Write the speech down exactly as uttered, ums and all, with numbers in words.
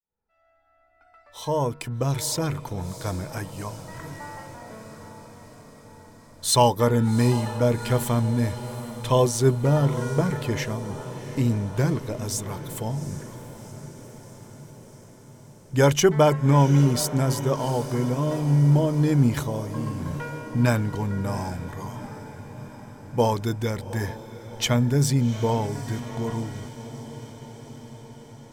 خاک بر سر کن غم ایام، ساغر می بر کفم نه تا ز بر برکشم این دلق ازرق فام. گرچه بدنامی است نزد عاقلان، ما نمیخواهیم ننگ و نام را. باده در ده چند از این باده غرور،